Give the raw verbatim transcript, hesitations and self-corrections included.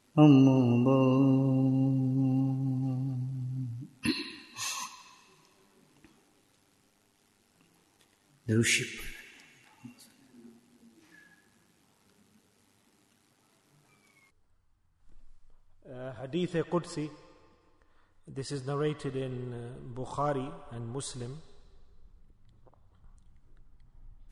अम्मो Rishi Hadith Qudsi. This is narrated in Bukhari and Muslim.